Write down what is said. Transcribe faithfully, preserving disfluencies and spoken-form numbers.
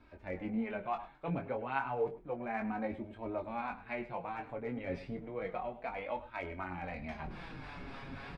ใช้ที่นี่แล้วก็ก็เหมือนกับว่าเอาโรงแรมมาในชุมชนแล้วก็ให้ชาวบ้านเขาได้มีอาชีพด้วยก็เอาไก่เอาไข่มาอะไรอย่างเงี้ยครับ